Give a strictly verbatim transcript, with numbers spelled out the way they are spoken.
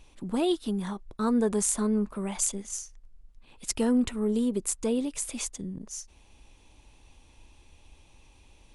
waking up under the sun caresses. It's going to relieve its daily existence.